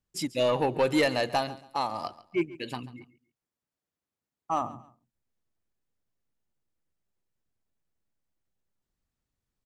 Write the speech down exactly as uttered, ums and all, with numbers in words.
己的火锅店来当啊电影的场景。啊，